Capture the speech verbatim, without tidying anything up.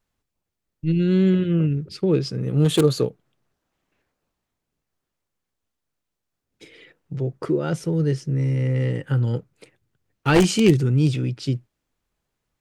うーん、そうですね。面白そう。僕はそうですね。あの、アイシールドにじゅういちっ